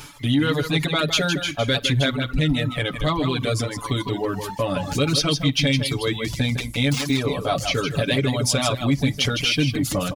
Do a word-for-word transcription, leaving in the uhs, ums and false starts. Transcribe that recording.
Do you ever think about church? I bet you have an opinion, and it probably doesn't include the word fun. Let us help you change the way you think and feel about church. At eight oh one South, we think church should be fun.